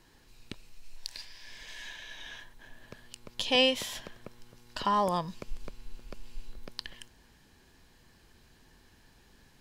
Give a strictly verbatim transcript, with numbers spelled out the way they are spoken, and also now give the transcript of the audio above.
Case column.